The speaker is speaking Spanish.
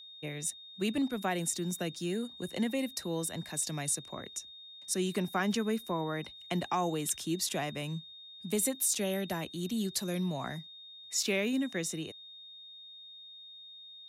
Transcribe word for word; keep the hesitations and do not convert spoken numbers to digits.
years, we've been providing students like you with innovative tools and customized support, so you can find your way forward and always keep striving. Visit strayer dot e d u to learn more. Strayer University